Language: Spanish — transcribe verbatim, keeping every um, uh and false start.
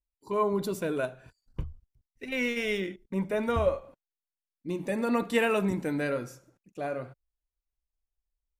Juego mucho Zelda. Sí, Nintendo. Nintendo no quiere a los nintenderos. Claro.